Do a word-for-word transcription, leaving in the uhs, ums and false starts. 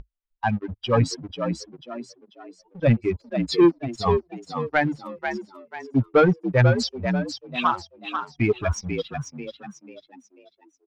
and rejoice, rejoice, rejoice, rejoice. Thank you. Thank you. Thank you. Friends, friends, friends, who both demonstrate to be a blessing, be a blessing, be a blessing, be a blessing.